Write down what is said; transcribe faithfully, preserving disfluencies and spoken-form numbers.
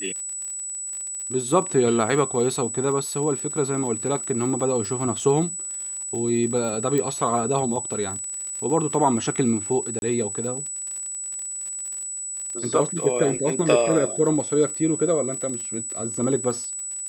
إيه؟ بالضبط، هي اللعيبة كويسة وكده، بس هو الفكرة زي ما قُلت لك إن هُم بدأوا يشوفوا نَفْسهم، ويبقى ده بيأثّر على أدائهم أكتر يعني، وبرضه طبعًا مشاكل من فوق إدارية وكده و أنت بالضبط أصلًا آه، بت يعني أنت أصلًا أنت بتتابع الكورة المصرية كتير وكده والّا أنت مش بت على الزمالك بس؟